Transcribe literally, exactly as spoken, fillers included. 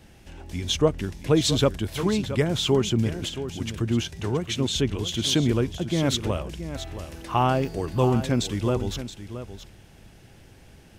The instructor places up to three gas source emitters, which produce directional signals to simulate a gas cloud. High or low intensity levels